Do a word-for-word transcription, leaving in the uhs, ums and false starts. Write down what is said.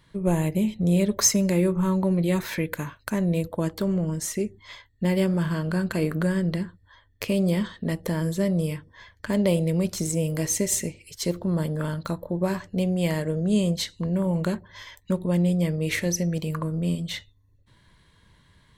Ebibaare niyo erikusingayo obuhango omuri Africa kandi neekwata omu nsi nari amahanga nka Uganda, Kenya na Tanzania kandi ainemu ekizinga Sese ekirikumanywa nka kuba n'emyaro mingi munonga n'okuba n'enyamaishwa z'emiringo mingi.